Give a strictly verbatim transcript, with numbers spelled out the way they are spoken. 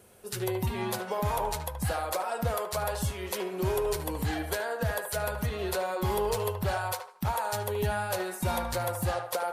Os drinks bom, sabadão partir de novo, vivendo essa vida louca. A minha ressaca só tá